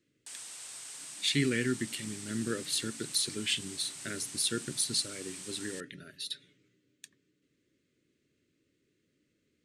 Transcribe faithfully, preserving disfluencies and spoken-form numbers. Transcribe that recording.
She later became a member of Serpent Solutions as the Serpent Society was reorganized.